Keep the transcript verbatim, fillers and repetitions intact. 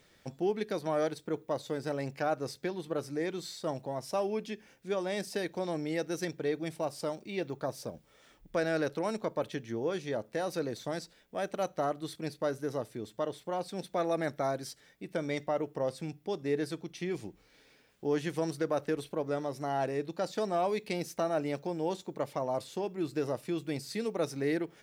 pública, as maiores preocupações elencadas pelos brasileiros são com a saúde, violência, economia, desemprego, inflação e educação. O painel eletrônico, a partir de hoje e até as eleições, vai tratar dos principais desafios para os próximos parlamentares e também para o próximo Poder Executivo. Hoje vamos debater os problemas na área educacional e quem está na linha conosco para falar sobre os desafios do ensino brasileiro